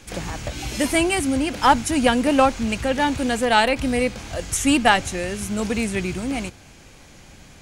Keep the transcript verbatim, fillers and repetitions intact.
The thing is, Muneeb, अब जो younger lot निकल रहा है, उनको नजर आ रहा है कि मेरे three batches, nobody is really doing anything.